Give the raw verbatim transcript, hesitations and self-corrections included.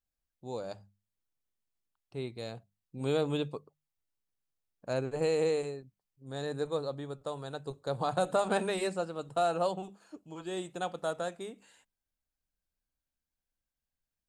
वो है। ठीक है। मुझे मुझे प... अरे मैंने देखो अभी बताओ, मैंने तुक्का मारा था, मैंने ये सच बता रहा हूँ। मुझे इतना पता था कि